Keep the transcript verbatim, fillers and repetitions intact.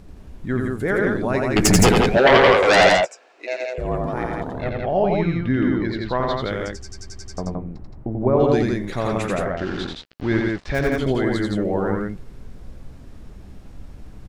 You're very likely to get more of that in your mind. And all you do is prospect um, welding contractors with ten employees or more. And